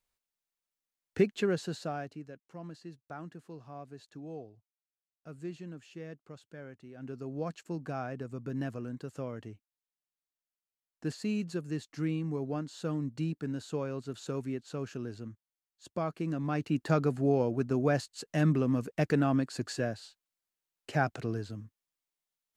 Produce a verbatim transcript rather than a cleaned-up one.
Picture a society that promises bountiful harvest to all, a vision of shared prosperity under the watchful guide of a benevolent authority. The seeds of this dream were once sown deep in the soils of Soviet socialism, sparking a mighty tug-of-war with the West's emblem of economic success, capitalism.